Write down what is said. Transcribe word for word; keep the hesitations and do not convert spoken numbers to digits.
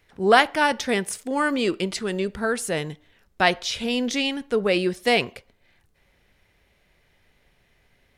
Let God transform you into a new person by changing the way you think.